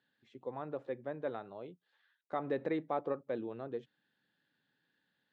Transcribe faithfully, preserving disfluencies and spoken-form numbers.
și comandă frecvent de la noi, cam de trei patru ori pe lună. Deci